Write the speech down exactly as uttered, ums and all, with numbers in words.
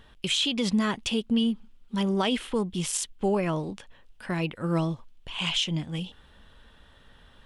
"If she does not take me, my life will be spoiled," cried Earl passionately.